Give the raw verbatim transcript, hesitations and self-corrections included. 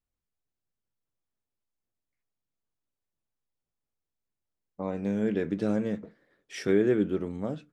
Aynen öyle. Bir de hani şöyle de bir durum var.